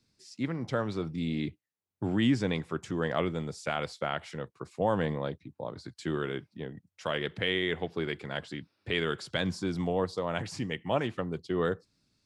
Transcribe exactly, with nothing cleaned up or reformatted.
even in terms of the reasoning for touring, other than the satisfaction of performing, like people obviously tour to, you know, try to get paid. Hopefully they can actually pay their expenses more so and actually make money from the tour.